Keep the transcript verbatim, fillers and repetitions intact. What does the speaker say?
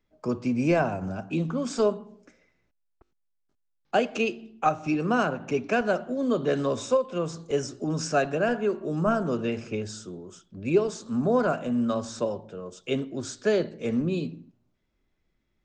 cotidiana. Incluso hay que afirmar que cada uno de nosotros es un sagrario humano de Jesús. Dios mora en nosotros, en usted, en mí.